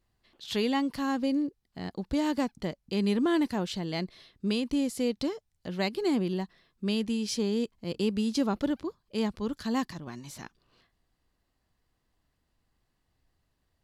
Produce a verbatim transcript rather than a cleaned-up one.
ශ්‍රී ලංකාවෙන් උපයාගත්ත ඒ නිර්මාණ කෞශල්‍යයන් මේ දේශයට රැගෙන ඇවිල්ලා මේ දේශයේ ඒ බීජ වපරපු ඒ අපූර්ව කලාකරුවන් නිසා.